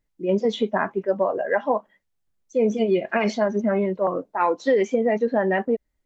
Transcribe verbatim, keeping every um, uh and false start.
连着去打 pickleball 了，然后渐渐也爱上这项运动，导致现在就算男朋友